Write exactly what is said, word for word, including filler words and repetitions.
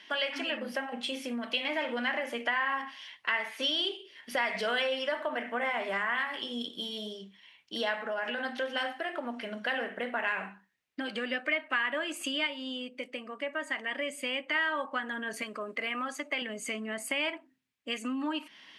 Con leche me gusta muchísimo. ¿Tienes alguna receta así? O sea, yo he ido a comer por allá y, y, y a probarlo en otros lados, pero como que nunca lo he preparado. No, yo lo preparo y sí, ahí te tengo que pasar la receta o cuando nos encontremos te lo enseño a hacer. Es muy